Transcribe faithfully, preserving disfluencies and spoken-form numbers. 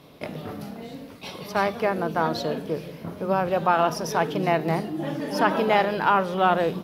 Sahibkarla danışır, müqavilə bağlasın sakinlərlə, sakinlərin arzuları